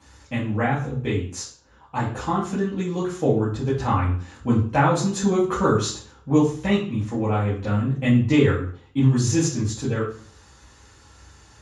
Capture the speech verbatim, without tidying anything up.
and wrath abates. I confidently look forward to the time when thousands who have cursed will thank me for what I have done and dared in resistance to their